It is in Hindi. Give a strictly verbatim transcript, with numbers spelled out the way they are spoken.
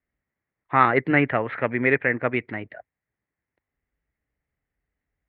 हाँ, इतना ही था उसका भी, मेरे फ्रेंड का भी इतना ही था।